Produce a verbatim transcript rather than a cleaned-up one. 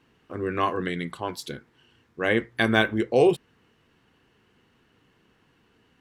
and we're not remaining constant, right? And that we also